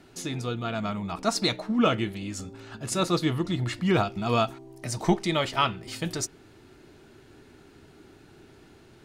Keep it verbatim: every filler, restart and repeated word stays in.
sehen soll, meiner Meinung nach. Das wäre cooler gewesen, als das, was wir wirklich im Spiel hatten. Aber, also guckt ihn euch an. Ich finde das